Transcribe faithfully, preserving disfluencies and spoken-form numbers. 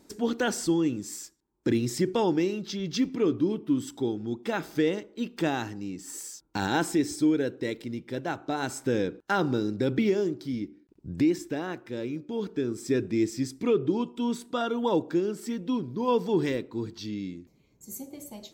exportações, principalmente de produtos como café e carnes. A assessora técnica da pasta, Amanda Bianchi, destaca a importância desses produtos para o alcance do novo recorde. sessenta e sete